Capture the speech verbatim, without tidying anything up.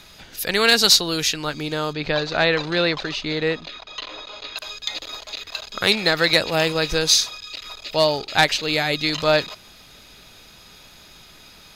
If anyone has a solution, let me know, because I'd really appreciate it. I never get lag like this. Well, actually, yeah, I do, but